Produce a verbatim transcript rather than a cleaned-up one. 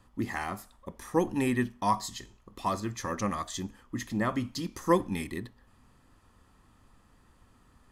we have a protonated oxygen, a positive charge on oxygen, which can now be deprotonated